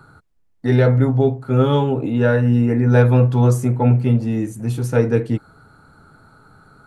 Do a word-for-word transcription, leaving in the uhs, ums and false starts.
Ele abriu o bocão e aí ele levantou assim, como quem diz, deixa eu sair daqui.